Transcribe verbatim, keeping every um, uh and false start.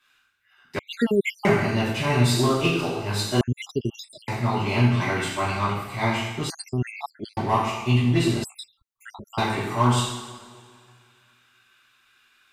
And if China's look equalness, then technology empire is running out of cash to rush into business. Electric cars